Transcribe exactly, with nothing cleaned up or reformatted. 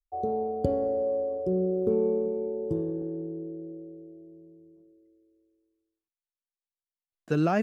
The life